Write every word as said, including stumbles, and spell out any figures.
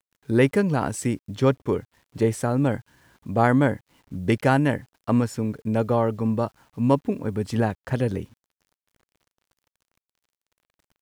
ꯂꯩꯀꯪꯂꯥ ꯑꯁꯤ ꯖꯣꯙꯄꯨꯔ, ꯖꯢꯁꯜꯃꯔ, ꯕꯥꯔꯃꯔ, ꯕꯤꯀꯥꯅꯔ, ꯑꯃꯁꯨꯡ ꯅꯥꯒꯥꯎꯔꯒꯨꯝꯕ ꯃꯄꯨꯡ ꯑꯣꯏꯕ ꯖꯤꯂꯥ ꯈꯔ ꯂꯩ꯫